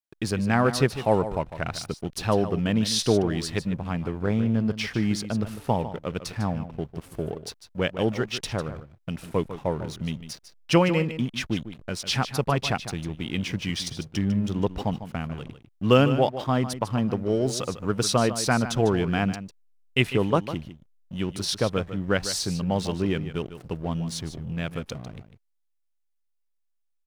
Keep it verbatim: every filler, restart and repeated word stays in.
is a narrative horror podcast that will tell the many stories hidden behind the rain and the trees and the fog of a town called The Fort, where eldritch terror and folk horrors meet. Join in each week as chapter by chapter you'll be introduced to the doomed LaPont family. Learn what hides behind the walls of Riverside Sanatorium and, if you're lucky, you'll discover who rests in the mausoleum built for the ones who will never die.